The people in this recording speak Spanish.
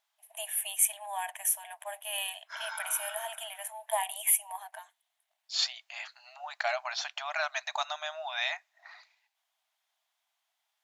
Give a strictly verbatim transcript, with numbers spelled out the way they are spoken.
difícil mudarte solo porque el, el precio de los alquileres son carísimos acá. Sí, es muy caro, por eso yo realmente cuando me mudé